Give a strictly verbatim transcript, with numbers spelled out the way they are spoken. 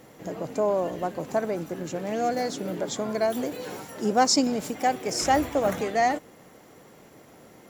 Costó, va a costar veinte millones de dólares, una inversión grande, y va a significar que Salto va a quedar